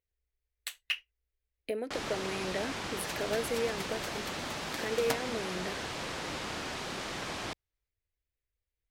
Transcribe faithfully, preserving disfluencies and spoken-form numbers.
Emotoka mwenda zikaba ziri aha mpaka kandi eya mwenda